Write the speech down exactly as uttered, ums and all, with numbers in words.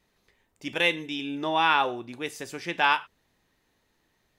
ti prendi il know-how di queste società